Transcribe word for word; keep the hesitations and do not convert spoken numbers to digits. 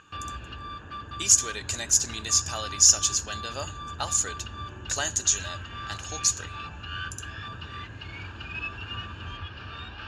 Eastward it connects to municipalities such as Wendover, Alfred, Plantagenet, and Hawkesbury.